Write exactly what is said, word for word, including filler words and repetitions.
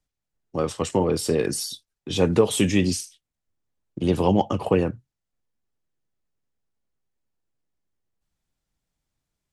Ouais, franchement, ouais, c'est, c'est- j'adore ce dueliste. Il est vraiment incroyable.